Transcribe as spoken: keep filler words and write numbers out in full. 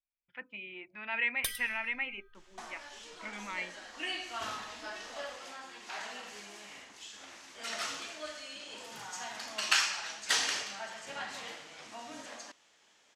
Infatti non avrei mai, cioè non avrei mai detto Puglia, proprio mai.